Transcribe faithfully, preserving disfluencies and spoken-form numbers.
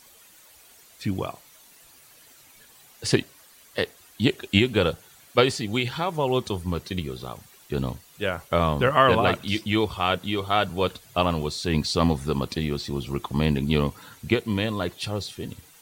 too well. So uh, you you gotta, but you see, we have a lot of materials out. You know, yeah, um, there are a lot. Like you, you had, you had what Alan was saying. Some of the materials he was recommending. You know, get men like Charles Finney.